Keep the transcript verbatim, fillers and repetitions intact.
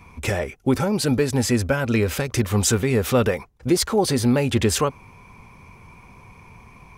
Okay, with homes and businesses badly affected from severe flooding, this causes major disruption.